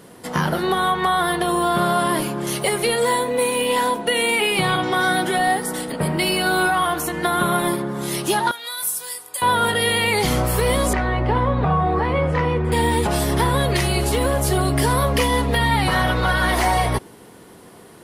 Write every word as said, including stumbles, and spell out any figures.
Out of my mind, oh why? If you let me, I'll be out of my dress and into your arms tonight. Yeah, I'm lost without it. Feels like I'm always waiting. I need you to come get me out of my head.